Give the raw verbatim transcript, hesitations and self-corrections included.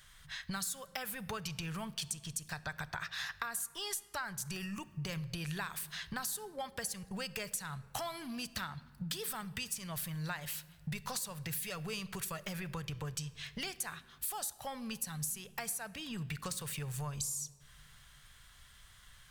Now so everybody they run kitty kitty kata kata. As instant they look them, they laugh. Now so one person we get am, come meet am, give am beating of in life because of the fear we input for everybody body. Later, first come meet am say, I sabi you because of your voice.